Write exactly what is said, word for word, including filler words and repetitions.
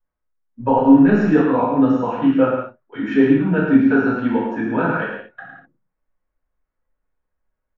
بعض الناس يقرؤون الصحيفة ويشاهدون التلفاز في وقت واحد.